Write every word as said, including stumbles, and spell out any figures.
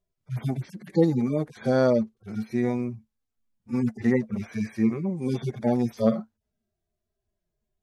Desde pequeño, ¿no? Que sea así un, un cría, por así decirlo. No sé qué tan estaba.